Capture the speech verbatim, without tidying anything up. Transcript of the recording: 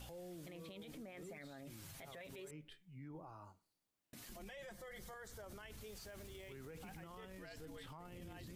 In a change of command ceremony at Joint Base. Great you are. On May the thirty-first of nineteen seventy-eight, we recognize the time is